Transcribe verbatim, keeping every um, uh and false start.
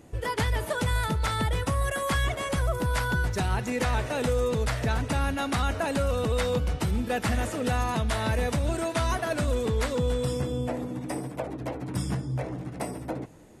జాజిరాటలు జాంతాన మాటలు ఇంద్రధనసులా మారే ఊరు వాడలు.